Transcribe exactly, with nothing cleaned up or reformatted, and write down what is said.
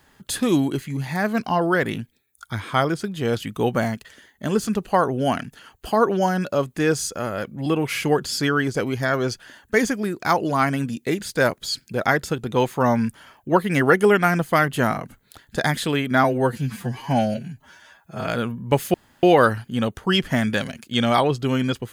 Two, if you haven't already, I highly suggest you go back and listen to part one. Part one of this uh, little short series that we have is basically outlining the eight steps that I took to go from working a regular nine to five job to actually now working from home. Uh, before, you know, pre-pandemic, you know, I was doing this before